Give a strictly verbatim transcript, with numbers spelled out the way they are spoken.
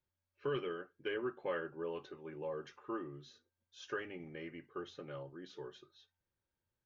Further, they required relatively large crews, straining Navy personnel resources.